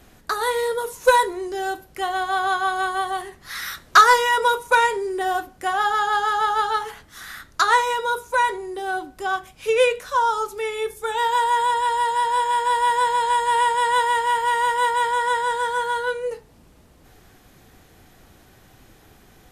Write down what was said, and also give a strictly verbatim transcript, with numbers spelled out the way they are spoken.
I am a friend of God. I am a friend of God. I am a friend of God. He calls me friend.